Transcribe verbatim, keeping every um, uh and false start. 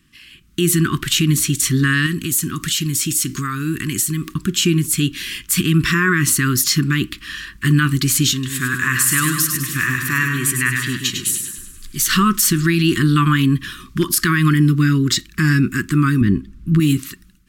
is an opportunity to learn, it's an opportunity to grow, and it's an opportunity to empower ourselves to make another decision for ourselves and for our families and our futures. It's hard to really align what's going on in the world um, at the moment with